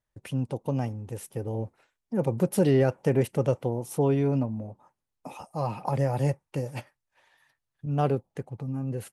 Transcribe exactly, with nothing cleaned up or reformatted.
ピンとこないんですけど、やっぱ物理やってる人だとそういうのも、あ、ああれあれってなるってことなんです